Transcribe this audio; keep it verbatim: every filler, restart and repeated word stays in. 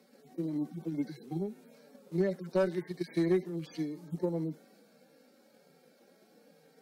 Υπουργού Θεσμού, μια πρωτάρια και τη στηρίκνωση οικονομική